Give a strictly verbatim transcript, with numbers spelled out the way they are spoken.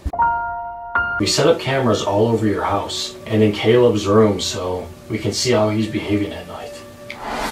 We set up cameras all over your house and in Caleb's room so we can see how he's behaving at night.